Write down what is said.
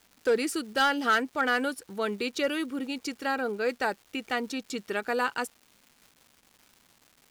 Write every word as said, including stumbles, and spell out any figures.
तरी सुद्दां ल्हानपणानूच वणटीचेरूय भुरगीं चित्रां रंगयतात ती तांची चित्रकला आस